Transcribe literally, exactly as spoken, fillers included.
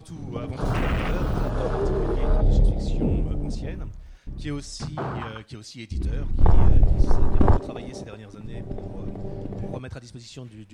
Tout avant tout un science-fiction ancienne, qui est aussi euh, qui est aussi éditeur, qui, euh, qui, qui a travaillé ces dernières années pour, euh, pour remettre à disposition du, du